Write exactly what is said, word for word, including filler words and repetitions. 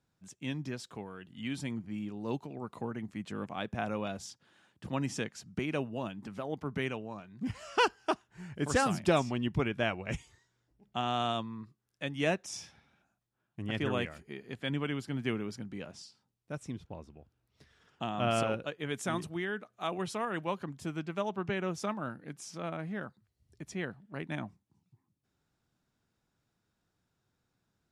in Discord using the local recording feature of iPadOS twenty-six Beta one, Developer Beta one. It sounds science. dumb when you put it that way. Um, and yet, and yet I feel like if anybody was going to do it, it was going to be us. That seems plausible. Um, uh, so uh, if it sounds yeah. weird, uh, we're sorry. Welcome to the Developer Beta Summer. It's uh, here. It's here right now.